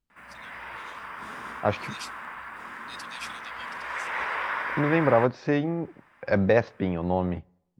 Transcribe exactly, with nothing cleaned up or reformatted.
Acho que me lembrava de ser em... É Bespin o nome.